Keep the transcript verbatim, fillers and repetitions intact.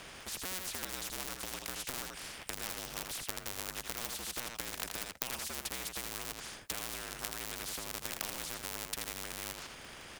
sponsor this wonderful liquor store, and that will help spread the word. You can also stop in at that awesome tasting room down there in Hurry, Minnesota. They always have a rotating menu.